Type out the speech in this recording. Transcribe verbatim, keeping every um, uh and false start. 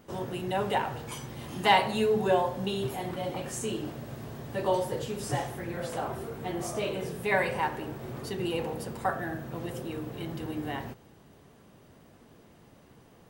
Absolutely no doubt that you will meet and then exceed the goals that you've set for yourself. And the state is very happy to be able to partner with you in doing that.